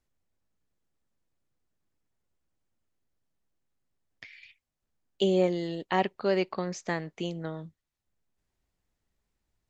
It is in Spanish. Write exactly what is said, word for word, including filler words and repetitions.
El arco de Constantino.